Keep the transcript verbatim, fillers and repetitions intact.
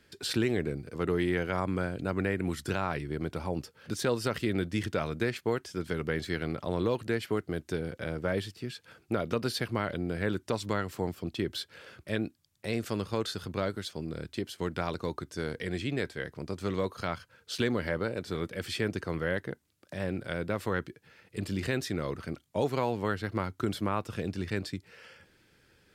slingerden, waardoor je je raam naar beneden moest draaien, weer met de hand. Datzelfde zag je in het digitale dashboard. Dat werd opeens weer een analoog dashboard met uh, wijzertjes. Nou, dat is zeg maar een hele tastbare vorm van chips. En een van de grootste gebruikers van uh, chips wordt dadelijk ook het uh, energienetwerk. Want dat willen we ook graag slimmer hebben, zodat het efficiënter kan werken. En uh, daarvoor heb je intelligentie nodig. En overal waar zeg maar kunstmatige intelligentie